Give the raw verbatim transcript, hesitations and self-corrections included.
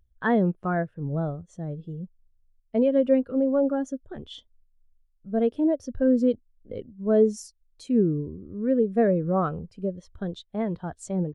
I am far from well, sighed he, and yet I drank only one glass of punch. But I cannot suppose it, it was, too, really very wrong to give us punch and hot salmon